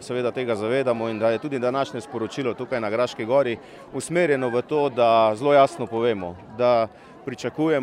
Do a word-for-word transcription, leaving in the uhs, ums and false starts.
Seveda tega zavedamo in da je tudi današnje sporočilo tukaj na Graški gori usmerjeno v to, da zelo jasno povemo, da pričakujemo